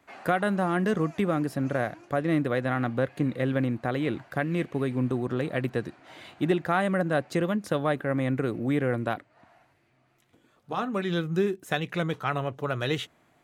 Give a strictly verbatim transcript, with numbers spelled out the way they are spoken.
கடந்த ஆண்டு ரொட்டி வாங்க சென்ற பதினைந்து வயதான பெர்கின் எல்வனின் தலையில் கண்ணீர் புகை குண்டு உருளை அடித்தது. இதில் காயமடைந்த அச்சிறுவன் செவ்வாய்க்கிழமை அன்று உயிரிழந்தார். வான்வெளியிலிருந்து சனிக்கிழமை காணாமல் போன மலேசிய